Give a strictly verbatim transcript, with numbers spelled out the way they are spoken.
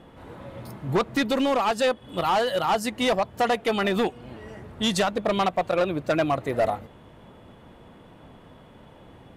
ಗೊತ್ತಿದ್ರೂ ರಾಜ ರಾಜಕೀಯ ಒತ್ತಡಕ್ಕೆ ಮಣಿದು ಈ ಜಾತಿ ಪ್ರಮಾಣ ಪತ್ರಗಳನ್ನು ವಿತರಣೆ ಮಾಡ್ತಿದ್ದಾರೆ.